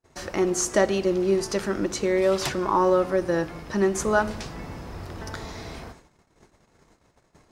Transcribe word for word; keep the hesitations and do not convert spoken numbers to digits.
and studied and used different materials from all over the peninsula.